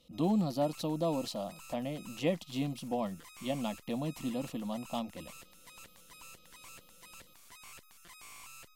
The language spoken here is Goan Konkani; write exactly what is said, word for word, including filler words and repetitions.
दोन हजार चवदा वर्सा ताणें जेट जेम्स बॉण्ड ह्या नाट्यमय थ्रिलर फिल्मांत काम केलें.